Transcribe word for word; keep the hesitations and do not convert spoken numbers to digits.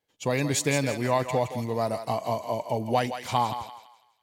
So I understand that we are talking about a, a, a, a white cop